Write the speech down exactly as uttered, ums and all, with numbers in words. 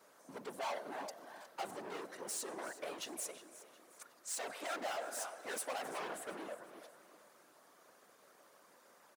the development of the new consumer agency. So here goes. Here's what I've learned from you.